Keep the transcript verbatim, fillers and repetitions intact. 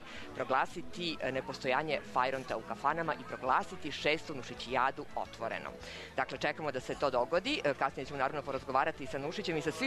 proglasiti nepostojanje fajronta u kafanama i proglasiti šestu Nušićijadu otvorenom. Dakle, čekamo da se to dogodi. Kasnije ćemo naravno porazgovarati sa Nušićem i sa svim